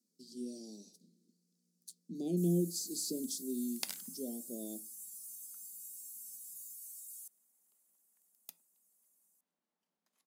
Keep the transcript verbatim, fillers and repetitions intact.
Yeah. My notes essentially drop off.